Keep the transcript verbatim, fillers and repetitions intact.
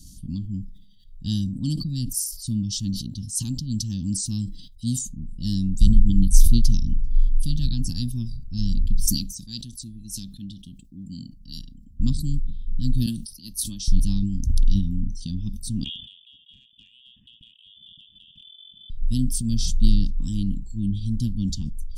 zu machen. Ähm, und dann kommen wir jetzt zum wahrscheinlich interessanteren Teil, und zwar, wie ähm, wendet man jetzt Filter an? Filter ganz einfach, äh, gibt es einen extra Reiter dazu, wie gesagt, könnt ihr dort oben äh, machen. Dann könnt ihr jetzt zum Beispiel sagen, ähm, hier habt zum Beispiel, wenn ihr zum Beispiel einen grünen Hintergrund habt,